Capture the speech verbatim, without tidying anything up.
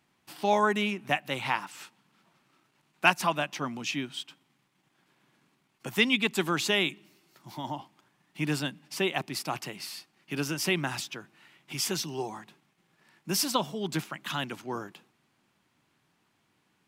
authority that they have. That's how that term was used. But then you get to verse eight. Oh, he doesn't say epistates. He doesn't say master. He says Lord. This is a whole different kind of word.